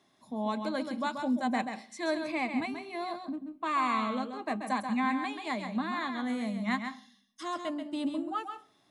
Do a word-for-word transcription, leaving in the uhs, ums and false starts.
คอร์ส ก็เลยคิดว่าคงจะแบบเชิญแขกไม่เยอะหรือเปล่า แล้วก็แบบจัดงานไม่ใหญ่มาก อะไรอย่างเงี้ย ถ้าเป็นธีม มึงว่า